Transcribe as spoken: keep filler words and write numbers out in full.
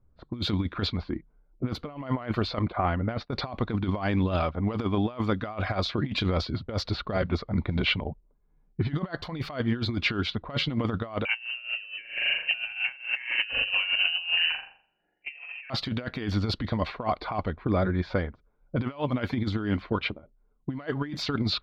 exclusively Christmassy. And it's been on my mind for some time, and that's the topic of divine love and whether the love that God has for each of us is best described as unconditional. If you go back twenty-five years in the church, the question of whether God... last two decades has this become a fraught topic for Latter-day Saints, a development I think is very unfortunate. We might read certain